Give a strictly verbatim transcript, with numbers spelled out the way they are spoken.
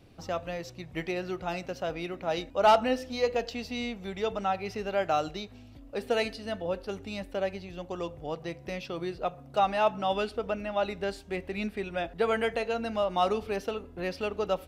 से आपने इसकी डिटेल्स उठाई, तस्वीर उठाई और आपने इसकी एक अच्छी सी वीडियो बना के इसी तरह डाल दी। इस तरह की चीज़ें बहुत चलती हैं, इस तरह की चीज़ों को लोग बहुत देखते हैं शोबिज़। अब कामयाब नॉवेल्स पे बनने वाली दस बेहतरीन फिल्म है। जब अंडरटेकर ने मारूफ रेसल रेसलर को